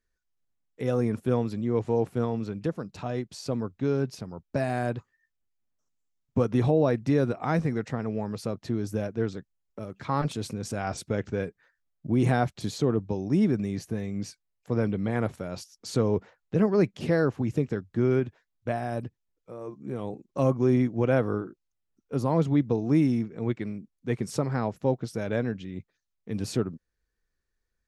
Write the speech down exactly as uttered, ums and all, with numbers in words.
alien films and U F O films and different types. Some are good, some are bad. But the whole idea that I think they're trying to warm us up to is that there's a, a consciousness aspect that we have to sort of believe in these things for them to manifest. So they don't really care if we think they're good, bad, uh, you know, ugly, whatever. As long as we believe and we can, they can somehow focus that energy into sort of